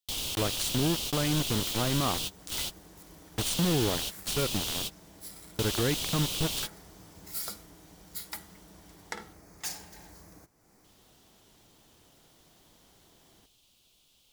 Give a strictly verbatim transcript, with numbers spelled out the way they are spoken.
like smooth flames and flame up. It's more like, certainly, but a great comfort.